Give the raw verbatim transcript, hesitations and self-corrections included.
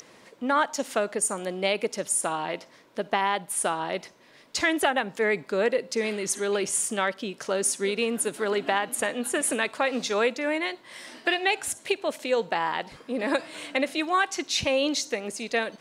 not to focus on the negative side, the bad side. Turns out I'm very good at doing these really snarky, close readings of really bad sentences, and I quite enjoy doing it. But it makes people feel bad, you know? And if you want to change things, you don't